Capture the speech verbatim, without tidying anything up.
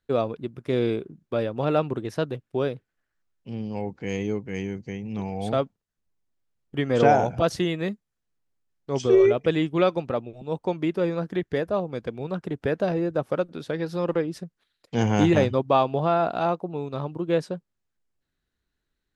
Que, vamos- que vayamos a las hamburguesas después. Mm, ok, ok, ok, O no. sea, O primero vamos sea, para cine, nos vemos sí. la película, compramos unos combitos y unas crispetas o metemos unas crispetas ahí desde afuera, tú sabes que eso nos revisa. Ajá, Y de ahí ajá. nos vamos a, a comer unas hamburguesas.